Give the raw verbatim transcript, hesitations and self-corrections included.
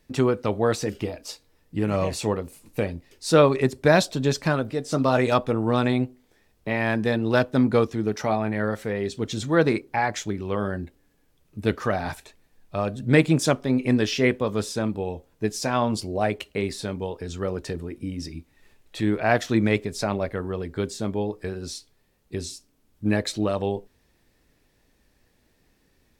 to it, the worse it gets, you know, okay. sort of thing. So it's best to just kind of get somebody up and running and then let them go through the trial and error phase, which is where they actually learn the craft. Uh, making something in the shape of a symbol that sounds like a symbol is relatively easy. To actually make it sound like a really good symbol is is next level.